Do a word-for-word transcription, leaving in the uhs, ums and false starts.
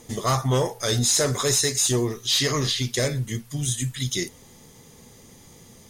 Rarement à une simple résection chirurgicale du pouce dupliqué.